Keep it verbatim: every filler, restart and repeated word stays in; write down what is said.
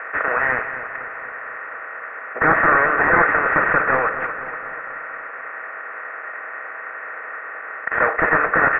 وقصر الظهير في مسلسل داود. لو كده ممكن